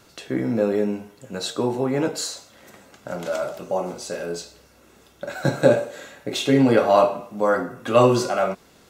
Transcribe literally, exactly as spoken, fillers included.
two million in the Scoville units, and uh, at the bottom it says extremely hot, wear gloves and a